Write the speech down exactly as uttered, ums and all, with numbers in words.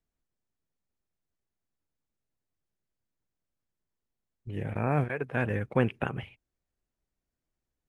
Ya, a ver, dale, cuéntame.